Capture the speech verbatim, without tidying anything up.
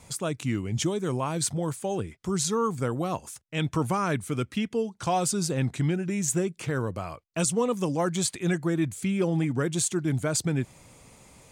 like you enjoy their lives more fully, preserve their wealth, and provide for the people, causes, and communities they care about. As one of the largest integrated fee-only registered investment